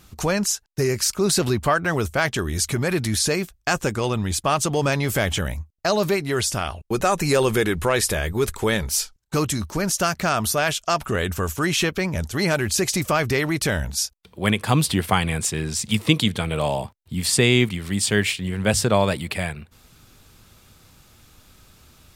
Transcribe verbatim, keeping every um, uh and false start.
Quince, they exclusively partner with factories committed to safe, ethical, and responsible manufacturing. Elevate your style without the elevated price tag with Quince. Go to quince.com slash upgrade for free shipping and three sixty-five day returns. When it comes to your finances, you think you've done it all. You've saved, you've researched, and you've invested all that you can.